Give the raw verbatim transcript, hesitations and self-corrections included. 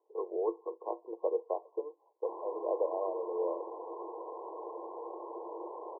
rewards from customer satisfaction than any other airline in the world.